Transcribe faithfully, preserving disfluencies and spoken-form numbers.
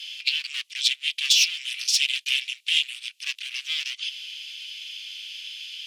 Storm ha proseguito assume la serietà e l'impegno del proprio lavoro